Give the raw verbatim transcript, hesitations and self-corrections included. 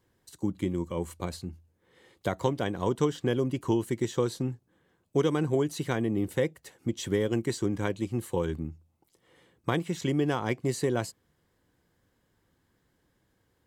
Ist gut genug aufpassen. Da kommt ein Auto schnell um die Kurve geschossen oder man holt sich einen Infekt mit schweren gesundheitlichen Folgen. Manche schlimmen Ereignisse lassen